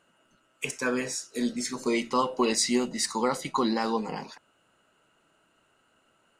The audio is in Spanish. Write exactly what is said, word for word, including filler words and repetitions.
Esta vez el disco fue editado por el sello discográfico Lago Naranja.